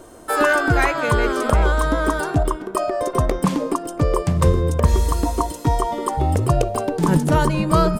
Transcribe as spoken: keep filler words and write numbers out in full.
Atani mo